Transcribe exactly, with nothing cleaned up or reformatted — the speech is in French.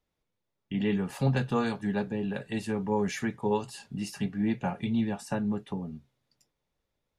Il est le fondateur du label Heather Boys Records, distribué par Universal Motown.